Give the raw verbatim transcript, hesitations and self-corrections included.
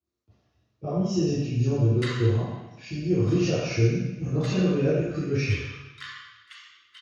Parmi ses étudiants de doctorat figure Richard Schoen, un ancien lauréat du prix Loecher.